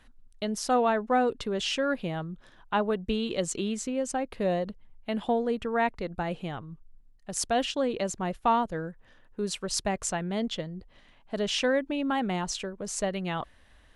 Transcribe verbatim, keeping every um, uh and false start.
And so I wrote to assure him I would be as easy as I could and wholly directed by him, especially as my father, whose respects I mentioned, had assured me my master was setting out.